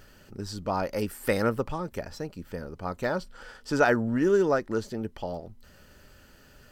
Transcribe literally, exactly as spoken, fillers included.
This is by a fan of the podcast. Thank you, fan of the podcast. It says, I really like listening to Paul.